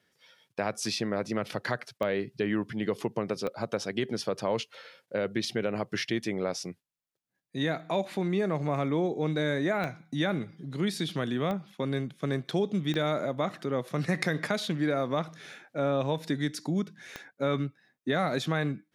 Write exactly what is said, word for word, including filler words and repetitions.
da hat sich hat jemand verkackt bei der European League of Football und das, hat das Ergebnis vertauscht, äh, bis ich mir dann habe bestätigen lassen. Ja, auch von mir nochmal Hallo und äh, ja, Jan, grüß dich mal lieber, von den, von den Toten wieder erwacht oder von der Concussion wieder erwacht, äh, hoffe dir geht's gut. Ähm, ja, ich meine,